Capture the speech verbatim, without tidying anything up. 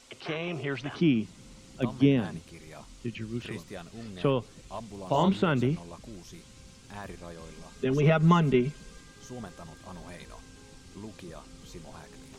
came, here's the key, again to Jerusalem. So Palm Sunday, then we have Monday,